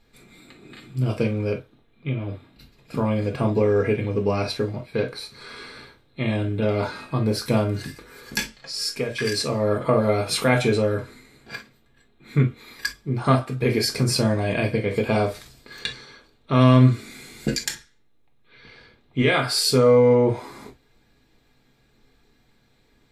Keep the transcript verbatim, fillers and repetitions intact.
Nothing that, you know, throwing in the tumbler or hitting with a blaster won't fix. And uh, on this gun, sketches are, or uh, scratches are not the biggest concern I, I think I could have. Um, yeah, so